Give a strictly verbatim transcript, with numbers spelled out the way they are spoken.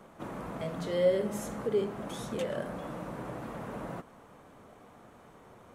and just put it here.